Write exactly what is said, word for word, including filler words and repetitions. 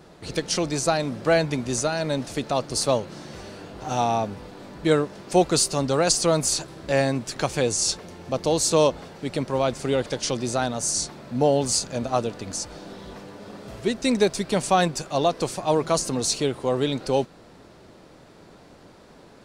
Architectural design, branding design and fit out as well. Um, we are focused on the restaurants and cafes, but also we can provide for your architectural designers, malls and other things. We think that we can find a lot of our customers here who are willing to open